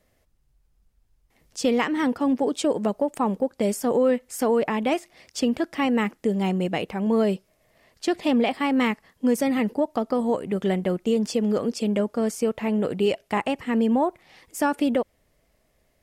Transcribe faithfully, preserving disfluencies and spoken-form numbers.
Triển lãm hàng không vũ trụ và quốc phòng quốc tế Seoul, Seoul Adex, chính thức khai mạc từ ngày mười bảy tháng mười. Trước thềm lễ khai mạc, người dân Hàn Quốc có cơ hội được lần đầu tiên chiêm ngưỡng chiến đấu cơ siêu thanh nội địa K F hai mươi mốt do phi đội